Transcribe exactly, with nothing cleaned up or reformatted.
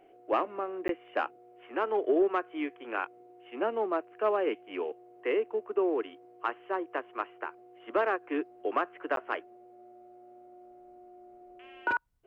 ワンマン列車信濃大町行きが信濃松川駅を定刻通り発車いたしました。しばらくお待ちください。